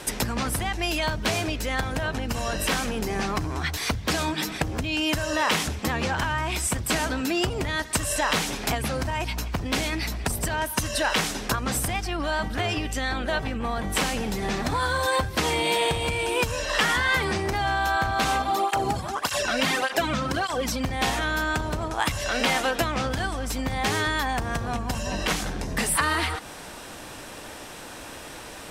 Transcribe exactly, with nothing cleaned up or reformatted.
Come on, set me up, lay me down, love me more, tell me now. Don't need a lot. Now your eyes are telling me not to stop. As the light then starts to drop, I'ma set you up, lay you down, love you more, tell you now. One thing I know, I'm never gonna lose you now. I'm never gonna lose you now.